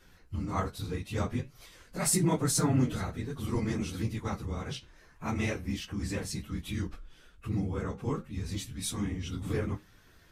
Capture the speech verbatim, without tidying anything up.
no norte da Etiópia. Terá sido uma operação muito rápida, que durou menos de vinte e quatro horas. A Ahmed diz que o exército etíope tomou o aeroporto e as instituições de governo.